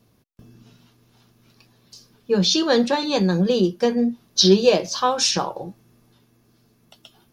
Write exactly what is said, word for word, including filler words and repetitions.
有新闻专业能力跟职业操守